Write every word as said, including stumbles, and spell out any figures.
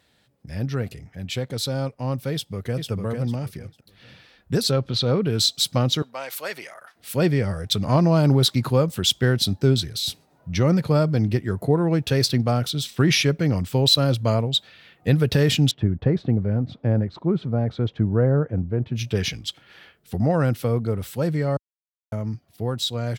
and drinking. And check us out on Facebook at Facebook, The Bourbon Facebook, Mafia. Facebook. This episode is sponsored by Flaviar. Flaviar, it's an online whiskey club for spirits enthusiasts. Join the club and get your quarterly tasting boxes, free shipping on full-size bottles, invitations to tasting events, and exclusive access to rare and vintage editions. For more info, go to flaviar.com forward slash